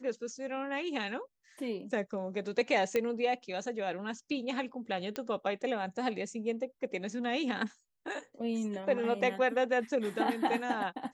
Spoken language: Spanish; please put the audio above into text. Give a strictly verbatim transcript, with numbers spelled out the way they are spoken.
que después tuvieron una hija, ¿no? Sí. O sea, como que tú te quedaste en un día que ibas a llevar unas piñas al cumpleaños de tu papá y te levantas al día siguiente que tienes una hija. Uy, no, pero imagínate. No te acuerdas de absolutamente nada.